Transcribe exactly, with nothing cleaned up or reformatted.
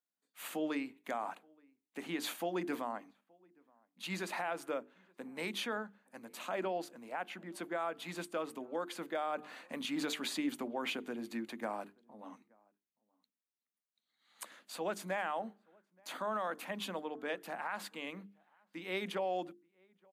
fully God, that he is fully divine. Jesus has the, the nature and the titles and the attributes of God. Jesus does the works of God, and Jesus receives the worship that is due to God alone. So let's now turn our attention a little bit to asking the age-old